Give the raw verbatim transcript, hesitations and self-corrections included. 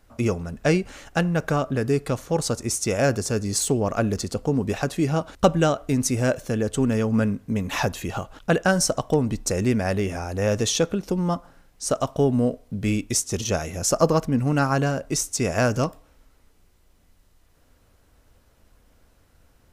يوما، أي أنك لديك فرصة استعادة هذه الصور التي تقوم بحذفها قبل انتهاء ثلاثين يوما من حذفها. الآن سأقوم بالتعليم عليها على هذا الشكل، ثم سأقوم باسترجاعها. سأضغط من هنا على استعادة،